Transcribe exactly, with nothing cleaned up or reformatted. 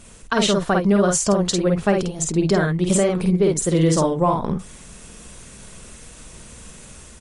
I shall fight no less staunchly when fighting has to be done, because I am convinced that it is all wrong.